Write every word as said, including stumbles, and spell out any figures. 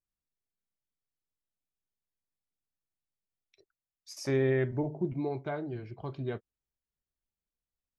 C'est beaucoup de montagnes. Je crois qu'il y a